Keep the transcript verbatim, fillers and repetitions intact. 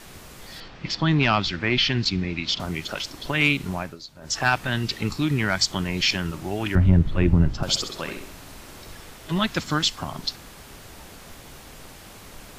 Explain the observations you made each time you touched the plate and why those events happened. Include in your explanation the role your hand played when it touched the plate. Unlike the first prompt,